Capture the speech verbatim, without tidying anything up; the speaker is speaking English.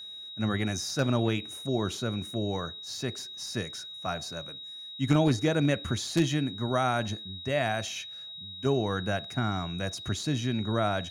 The number again is seven oh eight, four seven four, six six five seven. You can always get them at precision garage dash door dot com. That's precision garage